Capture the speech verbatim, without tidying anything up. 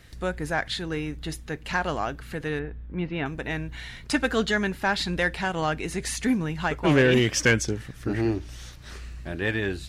book is actually just the catalog for the museum, but in typical German fashion, their catalog is extremely high quality. Very extensive, for mm-hmm. sure. And it is